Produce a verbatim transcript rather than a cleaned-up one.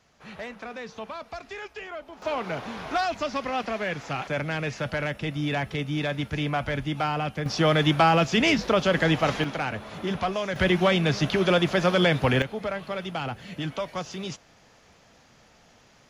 Entra adesso, fa partire il tiro e Buffon l'alza sopra la traversa. Hernanes per Khedira, Khedira di prima per Dybala, attenzione Dybala, sinistro cerca di far filtrare il pallone per Higuain, si chiude la difesa dell'Empoli, recupera ancora Dybala, il tocco a sinistra.